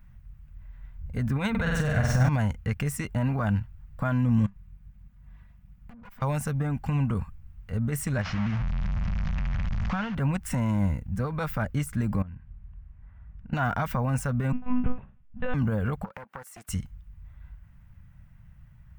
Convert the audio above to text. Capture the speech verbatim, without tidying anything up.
Edwin bɛkyɛ Ashaman ekesi N one kwan no mu. Fa wonsa benkum do ebesi lahyebi. Kwan de mutin de obefa East Legon. Na afa wonsa benkum do dembre roko Airport City.